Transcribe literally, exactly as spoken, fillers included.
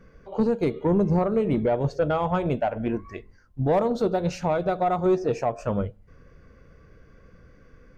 পক্ষ থেকে কোনো ধরনেরই ব্যবস্থা নেওয়া হয়নি তার বিরুদ্ধে, বরঞ্চ তাকে সহায়তা করা হয়েছে সবসময়।